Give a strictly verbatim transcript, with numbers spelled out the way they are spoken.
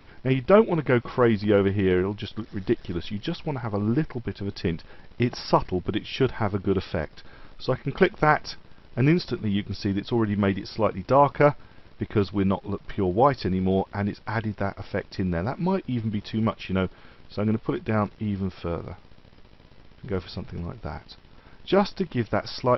Now you don't want to go crazy over here, it'll just look ridiculous. You just want to have a little bit of a tint. It's subtle, but it should have a good effect. So I can click that, and instantly you can see that it's already made it slightly darker, because we're not look pure white anymore, and it's added that effect in there. That might even be too much, you know, so I'm going to put it down even further and go for something like that, just to give that slight